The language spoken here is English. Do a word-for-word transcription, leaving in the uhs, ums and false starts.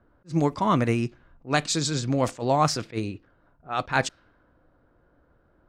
is more comedy. Lexus is more philosophy. Uh, Patrick